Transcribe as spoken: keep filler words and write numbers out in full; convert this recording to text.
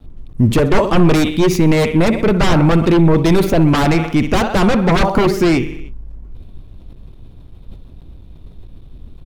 ਜਦੋਂ ਅਮਰੀਕੀ ਸੀਨੇਟ ਨੇ ਪ੍ਰਧਾਨ ਮੰਤਰੀ ਮੋਦੀ ਨੂੰ ਸਨਮਾਨਿਤ ਕੀਤਾ ਤਾਂ ਮੈਂ ਬਹੁਤ ਖੁਸ਼ ਸੀ।